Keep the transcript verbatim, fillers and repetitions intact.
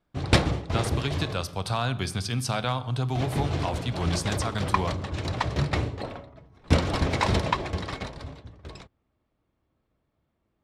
Das berichtet das Portal Business Insider unter Berufung auf die Bundesnetzagentur.